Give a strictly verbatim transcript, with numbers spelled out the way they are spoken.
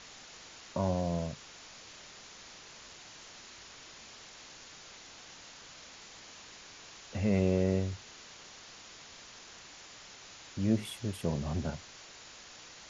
ああ、へえ、優秀賞なんだ。